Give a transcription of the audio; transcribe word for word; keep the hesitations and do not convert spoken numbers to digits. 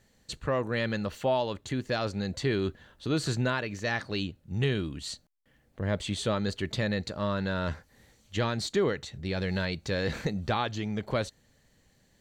program in the fall of two thousand two, so this is not exactly news. Perhaps you saw Mister Tennant on uh, Jon Stewart the other night, uh, dodging the question.